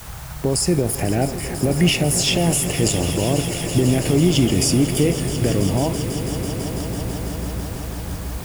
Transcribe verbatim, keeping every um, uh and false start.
با سه داوطلب و بیش از شصت هزار بار به نتایجی رسید که در آنها